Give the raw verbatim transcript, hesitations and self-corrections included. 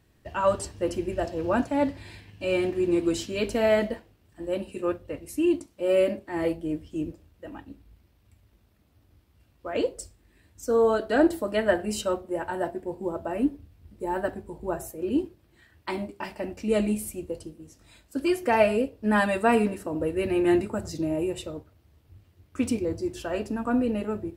out the T V that I wanted, and we negotiated, and then he wrote the receipt and I gave him the money, right? So don't forget that this shop, there are other people who are buying, there are other people who are selling, and I can clearly see the T Vs. So this guy na amevaa uniform by then, imeandikwa jina ya hiyo shop. Pretty legit, right? Nakwambia Nairobi